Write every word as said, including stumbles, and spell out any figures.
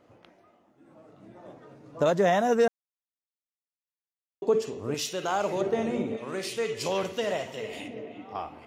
तवज्जो है ना। कुछ रिश्तेदार होते नहीं, रिश्ते जोड़ते रहते हैं। हाँ